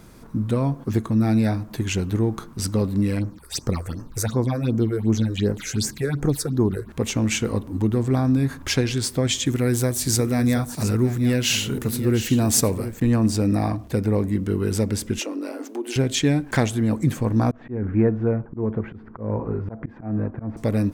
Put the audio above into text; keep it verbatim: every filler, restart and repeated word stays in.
do wykonania tychże dróg zgodnie z prawem. Zachowane były w urzędzie wszystkie procedury, począwszy od budowlanych, przejrzystości w realizacji zadania, ale również procedury finansowe. Pieniądze na te drogi były zabezpieczone w budżecie, każdy miał informacje, wiedzę, było to wszystko zapisane transparentnie.